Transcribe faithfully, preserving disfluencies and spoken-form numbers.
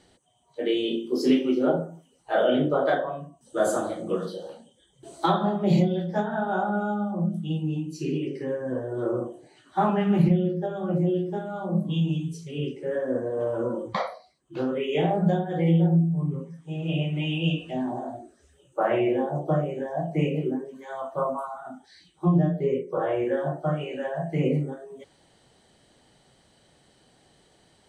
कड़ी कुसली बुझा और अलिन पाटा कौन लासा में गोड़ जा हमें महल का इनी चिलका हमें महल का महल का इनी चिलका दरिया दारे लंपुनु हेने का पायरा पायरा ते लंया पमा होगा ते पायरा पायरा ते लंया